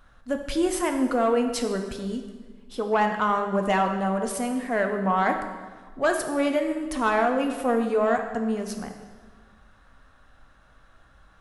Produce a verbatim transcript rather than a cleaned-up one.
The piece I'm going to repeat," he went on without noticing her remark, "was written entirely for your amusement."